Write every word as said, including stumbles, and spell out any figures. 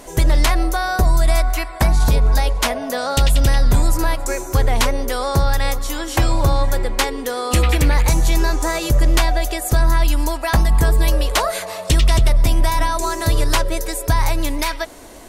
In a Lambo that drip that shit like candles, and I lose my grip with a handle, and I choose you over the bando. You keep my engine on fire, you could never guess well how you move around the curves make me ooh. You got that thing that I want, know your love hit the spot and you never